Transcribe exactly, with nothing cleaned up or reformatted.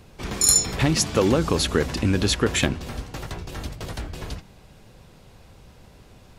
Paste the local script in the description.